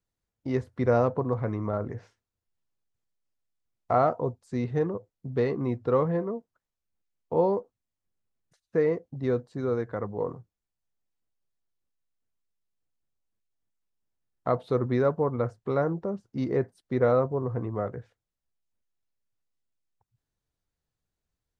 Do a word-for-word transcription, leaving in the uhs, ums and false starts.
y expirada por los animales? A, oxígeno, B, nitrógeno o C, dióxido de carbono. Absorbida por las plantas y expirada por los animales.